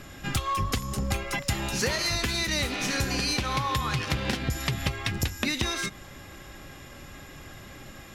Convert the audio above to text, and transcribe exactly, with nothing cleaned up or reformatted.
Say you need him to lean on. You just